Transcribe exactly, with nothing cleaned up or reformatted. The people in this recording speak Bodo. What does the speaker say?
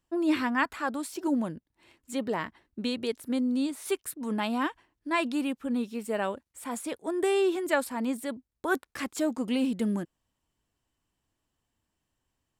आंनि हांआ थाद'सिगौमोन जेब्ला बे बेट्समेननि सिक्स बुनाया नायगिरिफोरनि गेजेराव सासे उन्दै हिन्जावसानि जोबोद खाथियाव गोग्लैहैदोंमोन।